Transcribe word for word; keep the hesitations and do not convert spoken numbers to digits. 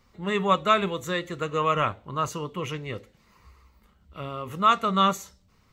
Мы ему отдали вот за эти договора. У нас его тоже нет. В НАТО нас